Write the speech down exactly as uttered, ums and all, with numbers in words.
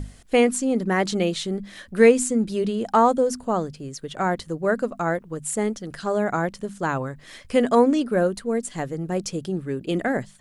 Fancy and imagination, grace and beauty, all those qualities which are to the work of art what scent and color are to the flower, can only grow towards heaven by taking root in earth.